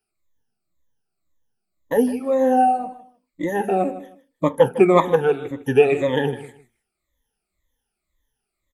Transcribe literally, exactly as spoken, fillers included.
ايوه. يا فكرتنا واحنا في في ابتدائي زمان.